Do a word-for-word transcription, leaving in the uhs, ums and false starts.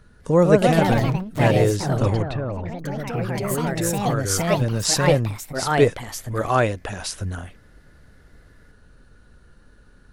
Or the, or the cabin, cabin, that is, the hotel, than the sand spit where I had passed the night.